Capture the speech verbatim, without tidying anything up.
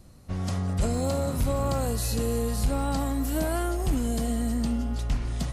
voices on the